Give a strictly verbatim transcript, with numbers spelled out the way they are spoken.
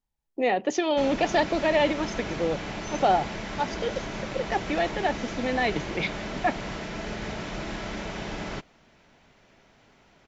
ね、私も昔憧れありましたけど、やっぱ、まあ、人に勧めるかって言われたら勧めないですね。